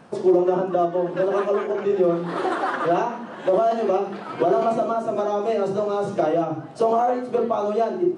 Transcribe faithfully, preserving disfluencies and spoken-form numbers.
Kulang na handa ko. Nakakalungkot din yun. Yeah? Diba nyo ba? Walang masama sa marami as long as kaya. So ang R H Bell, paano yan?